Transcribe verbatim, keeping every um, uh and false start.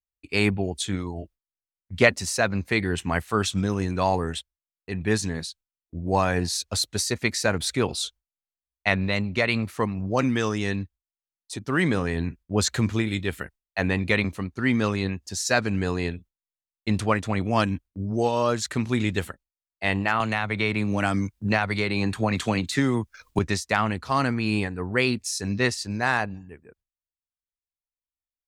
able to get to seven figures, my first million dollars in business, was a specific set of skills. And then getting from one million to three million was completely different. And then getting from three million to seven million in twenty twenty-one was completely different. And now navigating what I'm navigating in twenty twenty-two with this down economy and the rates and this and that, and